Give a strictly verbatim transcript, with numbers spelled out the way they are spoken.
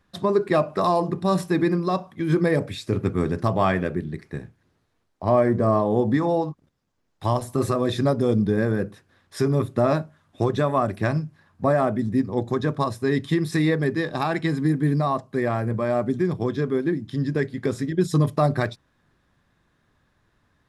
Saçmalık yaptı, aldı pastayı benim lap yüzüme yapıştırdı böyle tabağıyla birlikte. Hayda, o bir o pasta savaşına döndü, evet. Sınıfta hoca varken bayağı bildiğin o koca pastayı kimse yemedi. Herkes birbirine attı yani, bayağı bildiğin hoca böyle ikinci dakikası gibi sınıftan kaçtı.